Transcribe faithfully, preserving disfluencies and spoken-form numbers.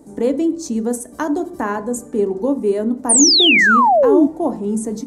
preventivas adotadas pelo governo para impedir a ocorrência de